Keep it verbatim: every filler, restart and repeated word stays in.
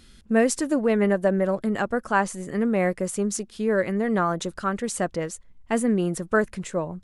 Most of the women of the middle and upper classes in America seem secure in their knowledge of contraceptives as a means of birth control.